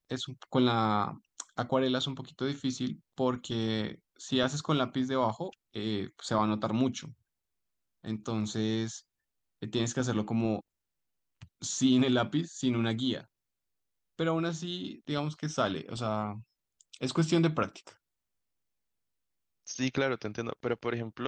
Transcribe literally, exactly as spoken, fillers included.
es un- con la acuarela es un poquito difícil porque si haces con lápiz debajo, eh, se va a notar mucho. Entonces, eh, tienes que hacerlo como sin el lápiz, sin una guía. Pero aún así, digamos que sale. O sea, es cuestión de práctica. Sí, claro, te entiendo. Pero por ejemplo,